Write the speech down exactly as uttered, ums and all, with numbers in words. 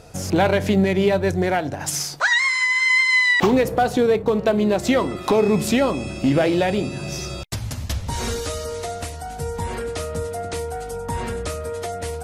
La refinería de Esmeraldas. Un espacio de contaminación, corrupción y bailarinas.